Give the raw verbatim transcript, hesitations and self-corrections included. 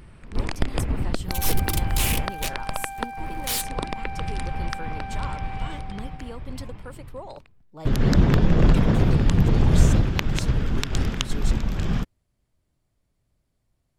LinkedIn has professionals you can't find anywhere else, including those who aren't actively looking for a new job, but might be open to the perfect role, like seventy percent of LinkedIn users